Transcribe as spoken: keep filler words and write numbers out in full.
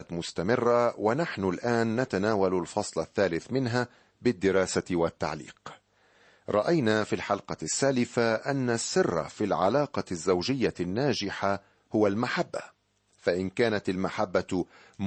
مستمرة، ونحن الآن نتناول الفصل الثالث منها بالدراسة والتعليق. رأينا في الحلقة السالفة أن السر في العلاقة الزوجية الناجحة هو المحبة، فإن كانت المحبة